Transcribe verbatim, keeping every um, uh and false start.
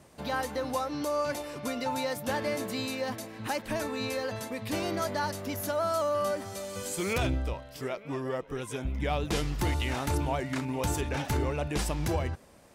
Girl, them one more, when the ways not in dear, hyper real, we clean out dirty soul. Silento, trap we represent, girl, them pretty and smile, you know, say them pure like this some boy.